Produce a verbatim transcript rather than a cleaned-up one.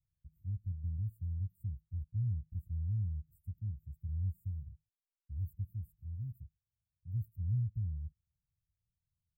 Это белесое лицо вплотную прислоненное к стеклу со стороны сада. Не вскочив с кровати, гость моментально